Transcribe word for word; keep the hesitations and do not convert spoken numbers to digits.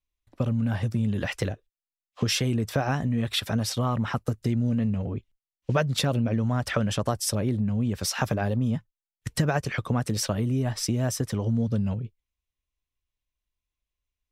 أكبر المناهضين للاحتلال. هو الشيء اللي دفعه أنه يكشف عن أسرار محطة ديمون النووي. وبعد انتشار المعلومات حول نشاطات إسرائيل النووية في الصحافة العالمية، اتبعت الحكومات الإسرائيلية سياسة الغموض النووي.